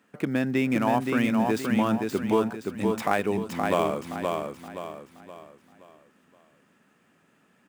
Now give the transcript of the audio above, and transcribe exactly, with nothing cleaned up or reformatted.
recommending and offering this month the book entitled Love. Love. Love.